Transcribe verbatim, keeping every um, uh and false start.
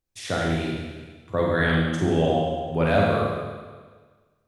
shiny program, tool, whatever.